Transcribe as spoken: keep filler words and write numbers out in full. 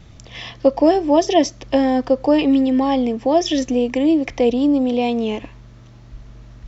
какой возраст какой минимальный возраст для игры викторины миллионера?